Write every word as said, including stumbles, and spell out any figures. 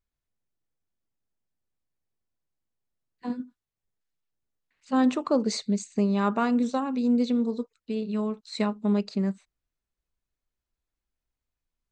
Sen, sen çok alışmışsın ya. Ben güzel bir indirim bulup bir yoğurt yapma makinesi.